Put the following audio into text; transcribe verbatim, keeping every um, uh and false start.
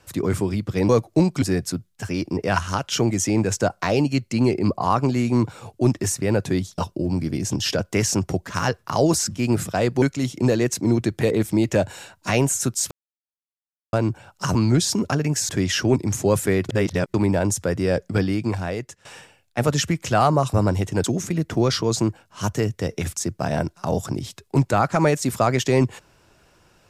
auf die Euphorie Brandenburg Unglücke zu treten. Er hat schon gesehen, dass da einige Dinge im Argen liegen und es wäre natürlich nach oben gewesen. Stattdessen Pokal aus gegen Freiburg, wirklich in der letzten Minute per Elfmeter eins zu zwei haben müssen. Allerdings natürlich schon im Vorfeld bei der Dominanz, bei der Überlegenheit. Einfach das Spiel klar machen, weil man hätte nicht so viele Torchancen, hatte der F C Bayern auch nicht. Und da kann man jetzt die Frage stellen,